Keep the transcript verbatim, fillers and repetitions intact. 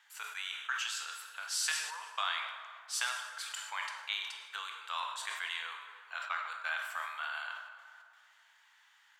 for the purchase of uh, Cineworld, buying Cineplex for two point eight billion dollars. Good video uh, talking about that from uh,